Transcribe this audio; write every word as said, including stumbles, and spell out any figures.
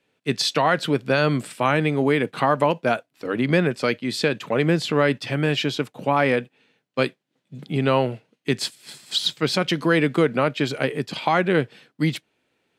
it starts with them finding a way to carve out that thirty minutes, like you said, twenty minutes to write, ten minutes just of quiet. But, you know, it's f- for such a greater good, not just, I, it's hard to reach